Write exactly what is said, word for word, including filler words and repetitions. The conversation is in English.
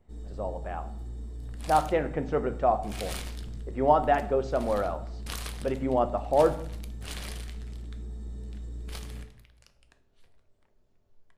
is all about. It's not standard conservative talking points. If you want that, go somewhere else. But if you want the hard